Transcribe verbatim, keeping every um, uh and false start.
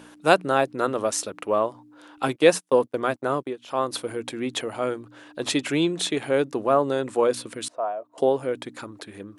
That night none of us slept well. Our guest thought there might now be a chance for her to reach her home, and she dreamed she heard the well-known voice of her sire call her to come to him.